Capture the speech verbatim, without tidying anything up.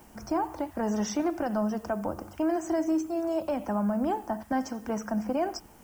Театры разрешили продолжить работать. Именно с разъяснения этого момента начал пресс-конференцию